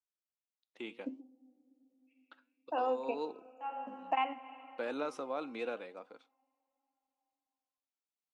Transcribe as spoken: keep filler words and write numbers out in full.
ठीक है, तो पहला सवाल मेरा रहेगा फिर।